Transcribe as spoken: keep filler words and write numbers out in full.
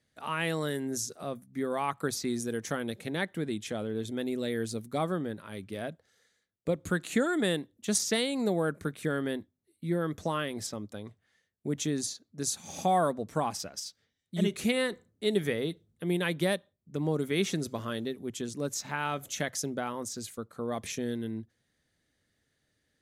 islands of bureaucracies that are trying to connect with each other. There's many layers of government, I get. But procurement, just saying the word procurement, you're implying something, which is this horrible process. You and it, can't innovate. I mean, I get the motivations behind it, which is let's have checks and balances for corruption and